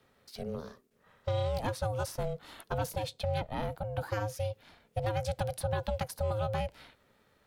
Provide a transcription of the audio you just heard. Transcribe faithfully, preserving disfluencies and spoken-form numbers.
s tímhle. Já souhlasím. A vlastně ještě mě jako dochází jedna věc, že to, co by na tom textu mohlo být,